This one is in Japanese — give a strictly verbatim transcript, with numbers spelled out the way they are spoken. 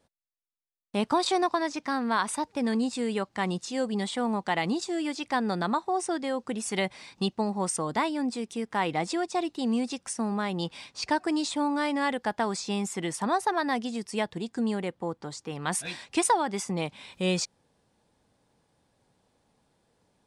えー、今週のこの時間はあさってのにじゅうよっか日曜日の正午からにじゅうよじかんの生放送でお送りする日本放送だいよんじゅうきゅうかいラジオチャリティーミュージックソンを前に、視覚に障害のある方を支援するさまざまな技術や取り組みをレポートしています。はい、今朝はですね、えー